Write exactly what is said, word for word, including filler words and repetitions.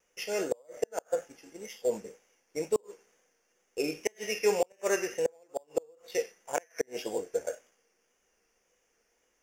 সঙ্গে লড়াইতে না আপনার কিছু জিনিস কমবে। কিন্তু এইটা যদি কেউ মনে করে যে সিনেমা হল বন্ধ হচ্ছে, আর একটা জিনিসও বলতে হয়,